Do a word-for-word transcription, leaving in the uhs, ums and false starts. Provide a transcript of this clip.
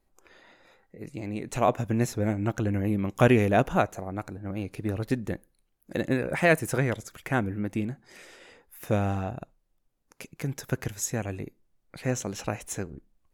يعني ترى أبها بالنسبة لنا نقلة نوعية من قرية إلى أبها، ترى نقلة نوعية كبيرة جدا. حياتي تغيرت بالكامل في المدينة. فكنت أفكر في السيارة اللي فيصل إيش رايح تسوي؟